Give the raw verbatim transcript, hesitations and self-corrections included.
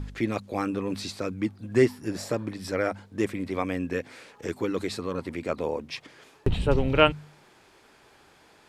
fino a quando non si stabilizzerà definitivamente quello che è stato ratificato oggi. C'è stato un grande